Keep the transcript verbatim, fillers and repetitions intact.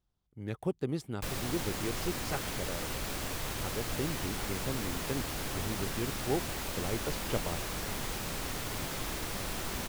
مےٚ کھوٚت تٔمس نفرٕ سٕنٛد ؤتیرٕ سۭتۍ سخ شرارت اگر تٔمۍ بیٚیہ کینژن مِنٹن میون ؤتیرٕ تھوو بہٕ لاگہٕ تس چپاتھ۔